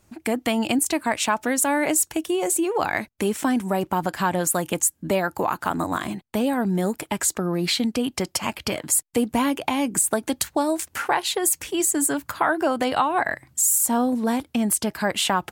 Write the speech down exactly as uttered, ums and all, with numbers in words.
Good thing Instacart shoppers are as picky as you are. They find ripe avocados like it's their guac on the line. They are milk expiration date detectives. They bag eggs like the twelve precious pieces of cargo they are. So let Instacart shop